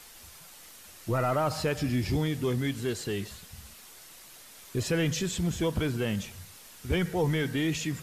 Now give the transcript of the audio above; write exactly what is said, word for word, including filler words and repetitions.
Guarará, sete de junho de dois mil e dezesseis. Excelentíssimo senhor presidente, venho por meio deste